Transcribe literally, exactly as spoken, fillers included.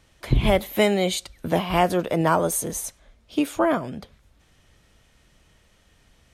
had finished the hazard analysis, he frowned.